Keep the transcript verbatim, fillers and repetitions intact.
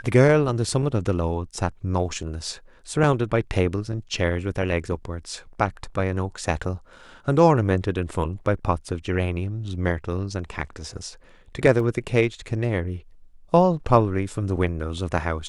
The girl on the summit of the load sat motionless, surrounded by tables and chairs with their legs upwards, backed by an oak settle, and ornamented in front by pots of geraniums, myrtles, and cactuses, together with a caged canary, all probably from the windows of the house